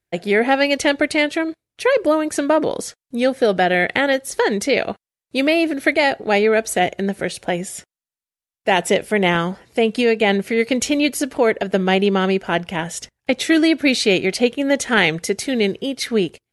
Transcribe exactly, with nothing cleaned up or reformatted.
Like you're having a temper tantrum? Try blowing some bubbles. You'll feel better, and it's fun too. You may even forget why you were upset in the first place. That's it for now. Thank you again for your continued support of the Mighty Mommy podcast. I truly appreciate your taking the time to tune in each week